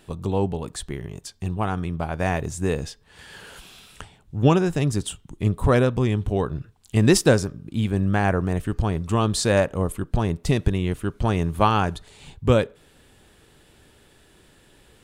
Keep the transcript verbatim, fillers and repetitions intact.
a global experience. And what I mean by that is this. One of the things that's incredibly important, and this doesn't even matter, man, if you're playing drum set or if you're playing timpani, if you're playing vibes, but